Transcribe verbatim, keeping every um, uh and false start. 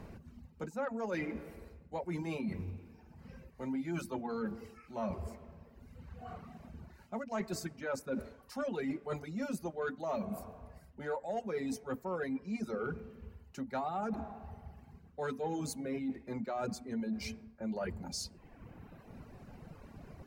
But is that really what we mean when we use the word love? I would like to suggest that truly, when we use the word love, we are always referring either to God or those made in God's image and likeness.